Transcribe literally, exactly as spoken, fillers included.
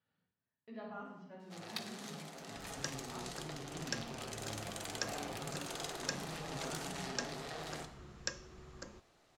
In der Basisversion.